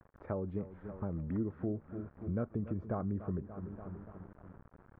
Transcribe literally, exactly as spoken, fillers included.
intelligent. I'm beautiful. Nothing can stop me from it.